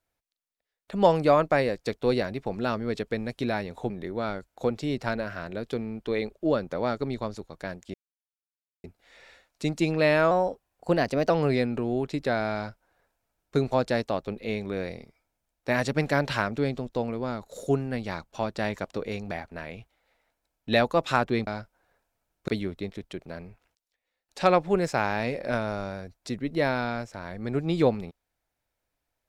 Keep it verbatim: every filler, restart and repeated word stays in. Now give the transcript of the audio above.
ถ้ามองย้อนไปจากตัวอย่างที่ผมเล่าไม่ว่าจะเป็นนักกีฬาอย่างคมหรือว่าคนที่ทานอาหารแล้วจนตัวเองอ้วนแต่ว่าก็มีความสุขกับการกินจริงๆแล้วคุณอาจจะไม่ต้องเรียนรู้ที่จะพึงพอใจต่อตนเองเลยแต่อาจจะเป็นการถามตัวเองตรงๆเลยว่าคุณนะอยากพอใจกับตัวเองแบบไหนแล้วก็พาตัวเองไปอยู่ในจุดๆนั้นถ้าเราพูดในสายจิตวิทยาสายมนุษยนิยมนี่